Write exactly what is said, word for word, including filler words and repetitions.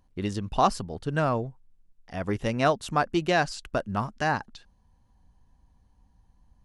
It is impossible to know. Everything else might be guessed, but not that.